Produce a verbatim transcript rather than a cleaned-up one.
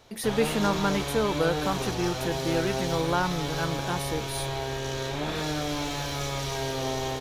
Exhibition of Manitoba contributed the original land and assets.